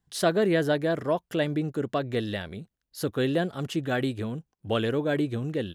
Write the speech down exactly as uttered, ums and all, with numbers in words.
सागर ह्या जाग्यार rock climbing करपाक गेल्ले आमी, सकयल्ल्यान आमची गाडी घेवन, बॉलेरो गाडी घेवन गेल्ले.